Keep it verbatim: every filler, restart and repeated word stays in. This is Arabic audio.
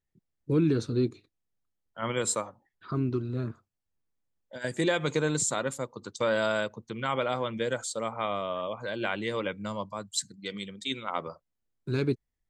قول لي يا صديقي. عامل ايه يا صاحبي؟ الحمد لله. آه، في لعبة كده لسه عارفها، كنت تف... آه، كنت بنلعب على القهوة امبارح الصراحة. واحد قال لي عليها ولعبناها مع بعض، بس كانت جميلة، ما تيجي نلعبها؟ لعبة